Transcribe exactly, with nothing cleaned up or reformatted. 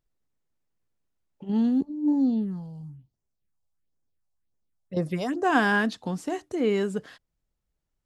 Hum. É verdade, com certeza.